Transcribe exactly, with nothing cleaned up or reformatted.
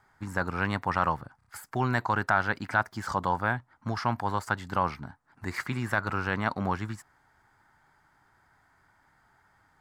zagrożenie pożarowe. Wspólne korytarze i klatki schodowe muszą pozostać drożne, by w chwili zagrożenia umożliwić